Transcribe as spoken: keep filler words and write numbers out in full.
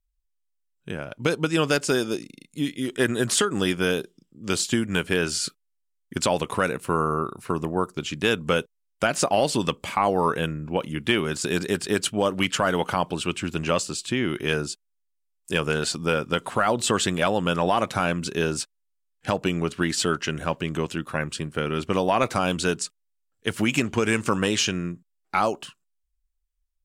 Yeah, but but you know that's a the, you, you, and and certainly the the student of his gets all the credit for for the work that she did, but that's also the power in what you do. It's it, it's it's what we try to accomplish with Truth and Justice too. Is you know this the the crowdsourcing element a lot of times is helping with research and helping go through crime scene photos, but a lot of times it's if we can put information out